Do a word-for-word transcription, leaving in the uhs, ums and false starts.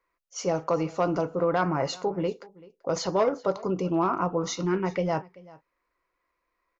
Si el codi font del programa és públic, qualsevol pot continuar evolucionant aquella app.